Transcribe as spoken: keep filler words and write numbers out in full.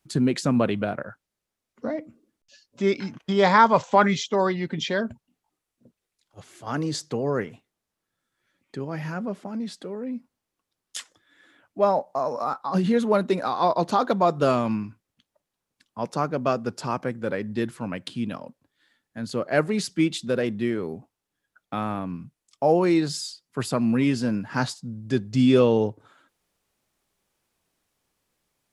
to make somebody better. Right. Do you, do you have a funny story you can share? A funny story. Do I have a funny story? Well, I'll, I'll, here's one thing. I'll, I'll talk about the, um, I'll talk about the topic that I did for my keynote. And so every speech that I do, um, always for some reason has to deal